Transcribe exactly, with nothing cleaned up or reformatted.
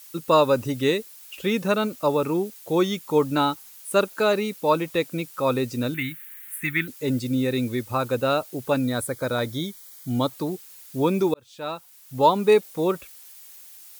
ಅಲ್ಪಾವಧಿಗೆ ಶ್ರೀಧರನ್ ಅವರು ಕೋಯಿಕ್ಕೋಡ್ನ ಸರ್ಕಾರಿ ಪಾಲಿಟೆಕ್ನಿಕ್ ಕಾಲೇಜಿನಲ್ಲಿ ಸಿವಿಲ್ ಎಂಜಿನಿಯರಿಂಗ್ ವಿಭಾಗದ ಉಪನ್ಯಾಸಕರಾಗಿ ಮತ್ತು ಒಂದು ವರ್ಷ ಬಾಂಬೆ ಪೋರ್ಟ್